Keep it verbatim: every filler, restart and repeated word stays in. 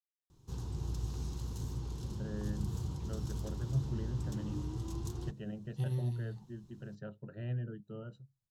Eh, los deportes masculinos y femeninos, que tienen que estar como que Eh, di- diferenciados por género y todo eso.